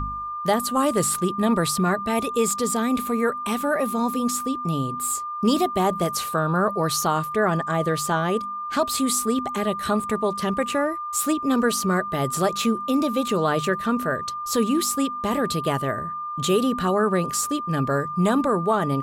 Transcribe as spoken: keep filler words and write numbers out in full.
That's why the Sleep Number Smart Bed is designed for your ever-evolving sleep needs. Need a bed that's firmer or softer on either side? Helps you sleep at a comfortable temperature? Sleep Number Smart Beds let you individualize your comfort, so you sleep better together. J D Power ranks Sleep Number number one in